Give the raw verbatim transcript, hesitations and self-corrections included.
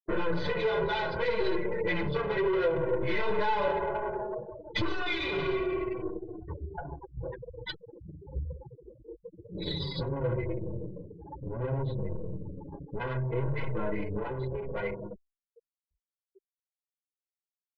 in the city of Las Vegas, and if somebody would have yelled out, Tilly! Somebody knows me. Not everybody knows me by